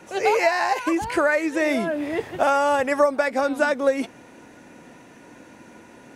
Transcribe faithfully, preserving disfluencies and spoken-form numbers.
Yeah, he's crazy. Oh, and everyone back home's ugly.